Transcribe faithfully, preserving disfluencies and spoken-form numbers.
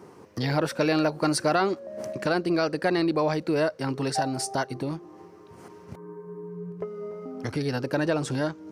Yang harus kalian lakukan sekarang, kalian tinggal tekan yang di bawah itu ya, yang tulisan start itu. Oke, kita tekan aja langsung ya.